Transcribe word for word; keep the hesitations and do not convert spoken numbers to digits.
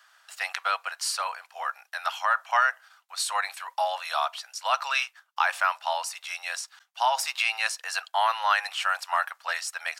to think about, but it's so important. And the hard part was sorting through all the options. Luckily, I found Policy Genius. Policy Genius is an online insurance marketplace that makes